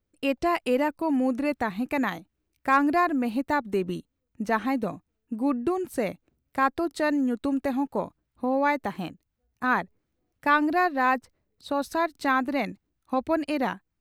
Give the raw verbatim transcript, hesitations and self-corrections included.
ᱮᱴᱟᱜ ᱮᱨᱟᱠᱚ ᱢᱩᱫᱽᱨᱮ ᱛᱟᱦᱮᱸᱠᱟᱱᱟᱭ ᱠᱟᱝᱨᱟᱨ ᱢᱮᱦᱚᱛᱟᱵ ᱫᱮᱵᱤ, ᱡᱟᱦᱟᱸᱭ ᱫᱚ ᱜᱩᱰᱰᱚᱱ ᱥᱮ ᱠᱟᱛᱳ ᱪᱟᱱ ᱧᱩᱛᱩᱢ ᱛᱮᱦᱚᱸ ᱠᱚ ᱦᱚᱦᱚᱣᱟᱭ ᱛᱟᱦᱮᱸᱫ ᱟᱨ ᱠᱟᱝᱨᱟᱨ ᱨᱟᱡᱽ ᱥᱚᱥᱟᱨ ᱪᱟᱸᱫᱽ ᱨᱮᱱ ᱦᱚᱯᱚᱱ ᱮᱨᱟ